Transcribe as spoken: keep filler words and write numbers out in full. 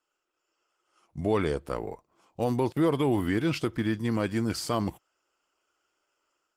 Более того, он был твердо уверен, что перед ним один из самых